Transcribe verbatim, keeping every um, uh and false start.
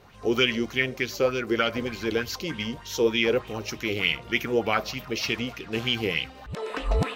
उधर यूक्रेन के सदर व्लादिमीर ज़ेलेंस्की भी सऊदी अरब पहुंच चुके हैं, लेकिन वो बातचीत में शरीक नहीं हैं।